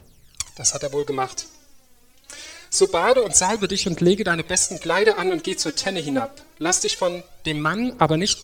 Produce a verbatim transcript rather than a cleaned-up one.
Das hat er wohl gemacht. So bade und salbe dich und lege deine besten Kleider an und geh zur Tenne hinab. Lass dich von dem Mann aber nicht